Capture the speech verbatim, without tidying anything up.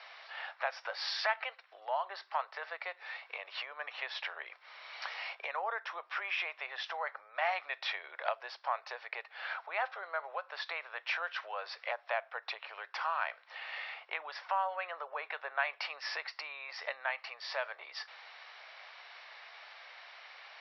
That's the second longest pontificate in human history. In order to appreciate the historic magnitude of this pontificate, we have to remember what the state of the church was at that particular time. It was following in the wake of the nineteen sixties and nineteen seventies.